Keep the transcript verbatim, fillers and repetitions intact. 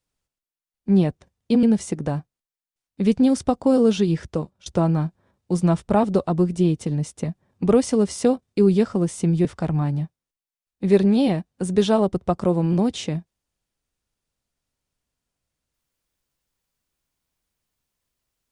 Нет, им не навсегда. Ведь не успокоило же их то, что она, узнав правду об их деятельности, бросила все и уехала с семьей в кармане. Вернее, сбежала под покровом ночи.